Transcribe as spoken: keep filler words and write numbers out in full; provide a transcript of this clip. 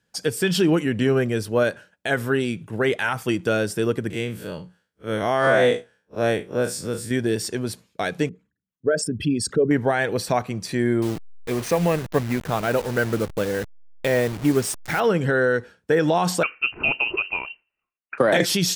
Essentially what you're doing is what every great athlete does. They look at the game film. Like, all right, like let's let's do this. It was, I think, rest in peace, Kobe Bryant was talking to, it was someone from UConn. I don't remember the player. And he was telling her they lost like, correct. And she